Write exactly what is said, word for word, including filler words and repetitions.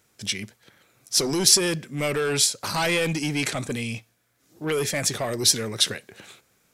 the Jeep. So Lucid Motors, high-end E V company, really fancy car. Lucid Air looks great.